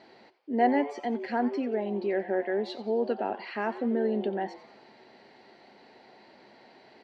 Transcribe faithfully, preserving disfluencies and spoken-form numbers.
Nenets and Khanty reindeer herders hold about half a million domestic